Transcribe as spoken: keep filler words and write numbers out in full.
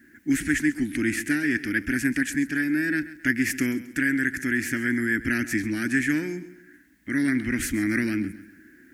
Úspešný kulturista, je to reprezentačný tréner, takisto tréner, ktorý sa venuje práci s mládežou. Roland Brossman. Roland,